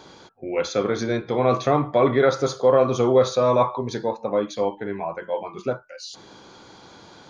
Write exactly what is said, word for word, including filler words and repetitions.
U S A president Donald Trump allkirjastas korralduse U S A lahkumise kohta Vaikse ookeani maade kaubandusleppes.